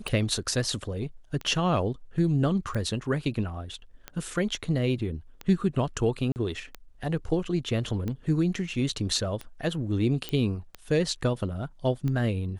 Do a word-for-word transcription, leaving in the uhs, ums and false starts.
came successively a child whom none present recognized, a French Canadian who could not talk English, and a portly gentleman who introduced himself as William King, first Governor of Maine.